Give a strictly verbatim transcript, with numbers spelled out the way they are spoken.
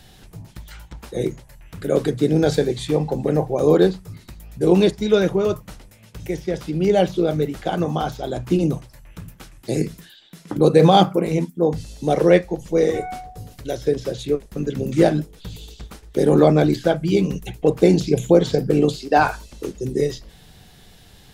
¿Okay? Creo que tiene una selección con buenos jugadores, de un estilo de juego que se asimila al sudamericano más, al latino. ¿Okay? Los demás, por ejemplo, Marruecos fue la sensación del mundial, pero lo analizas bien, es potencia, fuerza, es velocidad, ¿entendés?